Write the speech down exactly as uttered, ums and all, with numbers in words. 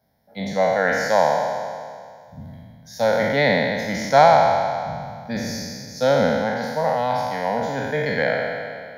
into our very soul. So again, as we start this sermon, I just want to ask you, I want you to think about it.